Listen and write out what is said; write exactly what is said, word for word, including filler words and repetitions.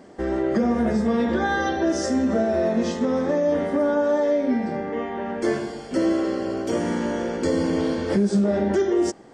Gone is my madness and vanished my pride, 'cause I didn't